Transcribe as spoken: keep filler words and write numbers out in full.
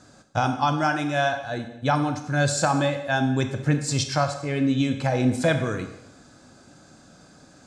Um, I'm running a, a Young Entrepreneur Summit um, with the Prince's Trust here in the U K in February.